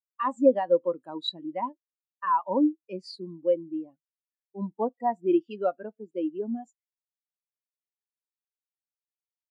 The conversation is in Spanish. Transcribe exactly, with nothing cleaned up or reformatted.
Has llegado por causalidad a Hoy es un buen día, un podcast dirigido a profes de idiomas